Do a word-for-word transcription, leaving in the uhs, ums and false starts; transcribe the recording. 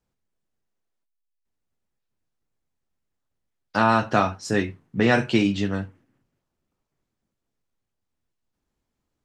Ah, tá, sei. Bem arcade, né?